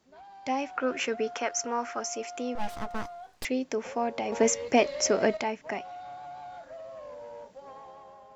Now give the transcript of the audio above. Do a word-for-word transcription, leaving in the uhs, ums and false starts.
Dive groups should be kept small for safety, with about three to four divers paired to a dive guide.